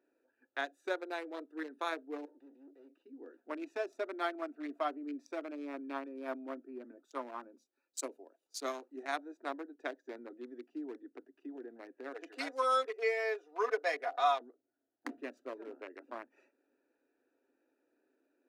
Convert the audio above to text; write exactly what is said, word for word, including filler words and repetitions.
at seven nine one three and five will give you a keyword. When he says seven nine one three and five, he means seven a.m., nine a.m., one p.m., and so on and so forth. So you have this number to text in. They'll give you the keyword. You put the keyword in right there. The keyword message. is rutabaga. Uh, you can't spell rutabaga. Fine.